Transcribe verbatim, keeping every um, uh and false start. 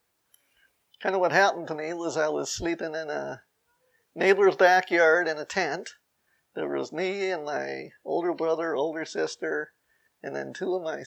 Kind of what happened to me was I was sleeping in a neighbor's backyard in a tent. There was me and my older brother, older sister, and then two of my